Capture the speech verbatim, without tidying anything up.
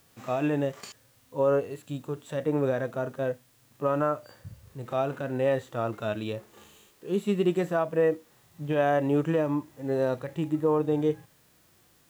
निकाल लेना है और इसकी कुछ सेटिंग वगैरह कर कर पुराना निकाल कर नया इंस्टॉल कर लिया है। तो इसी तरीके से आपने जो है न्यूक्लियम इकट्ठी की जोड़ देंगे